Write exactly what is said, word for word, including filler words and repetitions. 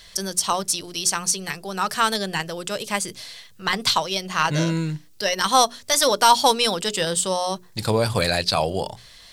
真的超级无敌伤心难过，然后看到那个男的我就一开始蛮讨厌他的、嗯、对，然后但是我到后面我就觉得说你可不可以回来找我，